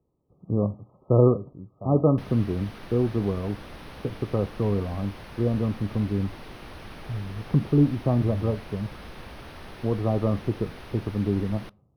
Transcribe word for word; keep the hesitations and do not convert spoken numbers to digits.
Yeah. So Ibanez comes in, builds the world, sets up her storyline. Rian Johnson comes in, completely changes that direction. What does Ibanez pick up, pick up and do with it next?